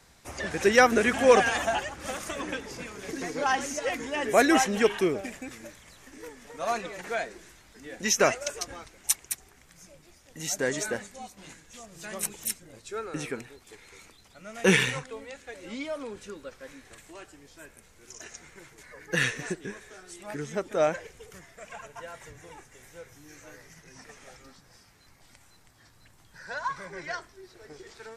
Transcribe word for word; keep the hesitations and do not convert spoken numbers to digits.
Это явно рекорд. Валюшин, ёптую. Давай, не пугай. Иди сюда. Иди сюда, иди сюда. Иди ко мне. Она на нее умеет ходить. И я научил так ходить. Платье мешает вперед. Красота. Я слышу.